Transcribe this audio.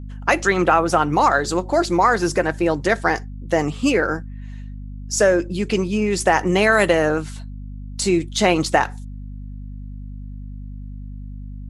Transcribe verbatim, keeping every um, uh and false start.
I dreamed I was on Mars. Well, of course, Mars is going to feel different than here. So you can use that narrative to change that